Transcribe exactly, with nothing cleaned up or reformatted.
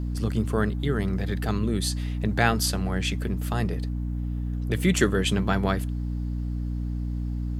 was looking for an earring that had come loose and bounced somewhere she couldn't find it. The future version of my wife